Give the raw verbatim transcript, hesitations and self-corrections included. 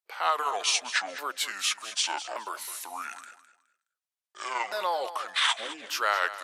Pattern will switch over to screen set number three. And then I'll control drag